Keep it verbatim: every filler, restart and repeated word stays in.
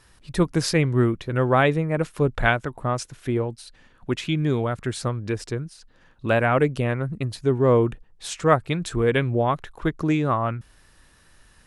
He took the same route, and arriving at a footpath across the fields, which he knew after some distance, led out again into the road, struck into it, and walked quickly on.